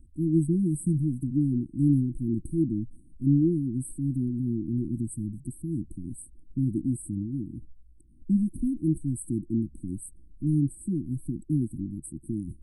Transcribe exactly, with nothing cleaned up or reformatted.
It was now sometimes the room leaning upon the table, and Muriel was farther away on the other side of the fireplace, near the eastern wall. We were quite interested in the place, and I am sure I felt anything but secure.